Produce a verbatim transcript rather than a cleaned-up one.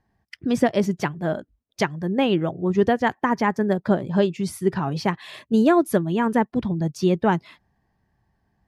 Mister S 讲的讲的内容，我觉得大家大家真的可可以去思考一下，你要怎么样在不同的阶段